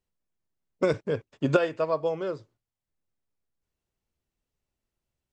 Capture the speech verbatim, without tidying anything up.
E daí, tava bom mesmo?